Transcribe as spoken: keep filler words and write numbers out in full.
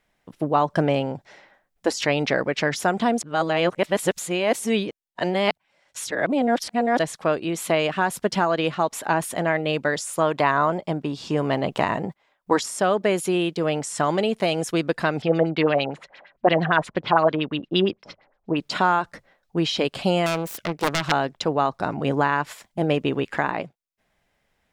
welcoming the stranger, which are sometimes this quote, you say, hospitality helps us and our neighbors slow down and be human again. We're so busy doing so many things, we become human doings. But in hospitality, we eat, we talk, we shake hands, or give a hug to welcome. We laugh, and maybe we cry.